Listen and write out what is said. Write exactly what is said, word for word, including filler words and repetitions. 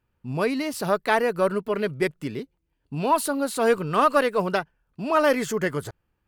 मैले सहकार्य गर्नुपर्ने व्यक्तिले मसँग सहयोग नगरेको हुँदा मलाई रिस उठेको छ।